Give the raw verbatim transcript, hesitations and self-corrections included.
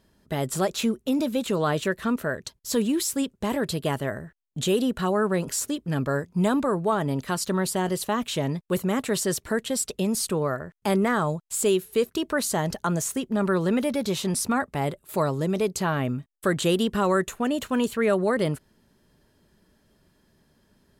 Beds let you individualize your comfort so you sleep better together. J D Power ranks Sleep Number number one in customer satisfaction with mattresses purchased in-store. And now, save fifty percent on the Sleep Number Limited Edition Smart Bed for a limited time. For J D Power twenty twenty-three award info,